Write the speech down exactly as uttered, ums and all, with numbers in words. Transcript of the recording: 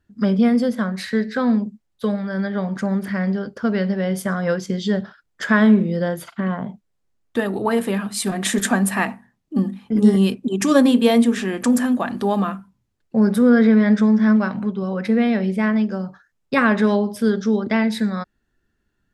每天就想吃正宗的那种中餐，就特别特别香，尤其是川渝的菜。对，我我也非常喜欢吃川菜。嗯，对对，你你住的那边就是中餐馆多吗？我住的这边中餐馆不多，我这边有一家那个亚洲自助，但是呢。